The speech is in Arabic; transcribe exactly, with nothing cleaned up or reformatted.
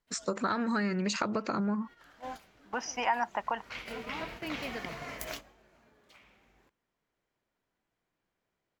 بس طعمها يعني مش حابة طعمها. بصي انا بتاكلها.